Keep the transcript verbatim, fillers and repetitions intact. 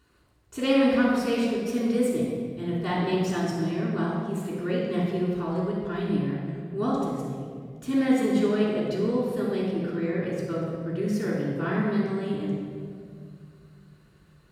Today I'm in conversation with Tim Disney, and if that name sounds familiar, well, he's the great-nephew of Hollywood pioneer Walt Disney. Tim has enjoyed a dual filmmaking career as both a producer of environmentally and